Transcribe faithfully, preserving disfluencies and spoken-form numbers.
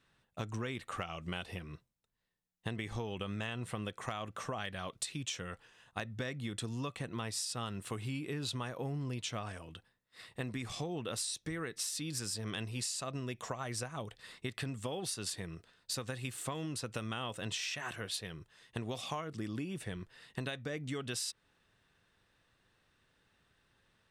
A great crowd met him. And behold, a man from the crowd cried out, "Teacher, I beg you to look at my son, for he is my only child. And behold, a spirit seizes him, and he suddenly cries out. It convulses him, so that he foams at the mouth and shatters him, and will hardly leave him. And I begged your dis-